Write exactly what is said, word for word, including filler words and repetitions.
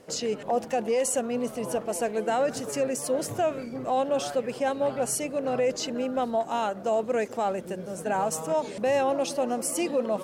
Od kad jesam ministrica pa sagledavajući cijeli sustav, ono što bih ja mogla sigurno reći, mi imamo a. dobro i kvalitetno zdravstvo, b. ono što nam sigurno